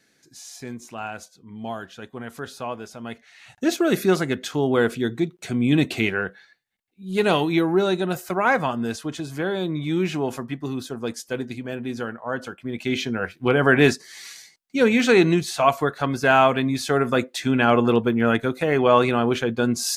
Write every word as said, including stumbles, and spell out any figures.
since last March. Like when I first saw this, I'm like, this really feels like a tool where if you're a good communicator, you know, you're really going to thrive on this, which is very unusual for people who sort of like study the humanities or in arts or communication or whatever it is. You know, usually a new software comes out and you sort of like tune out a little bit and you're like, okay, well, you know, I wish I'd done